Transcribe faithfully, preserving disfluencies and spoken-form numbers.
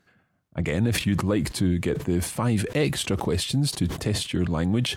Again, if you'd like to get the five extra questions to test your language,